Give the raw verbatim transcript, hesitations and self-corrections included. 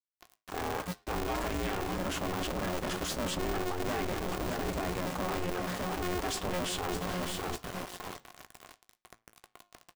Suomalaisuuden keskustelussa nimenomaan jääkiekko on tässä tulossa.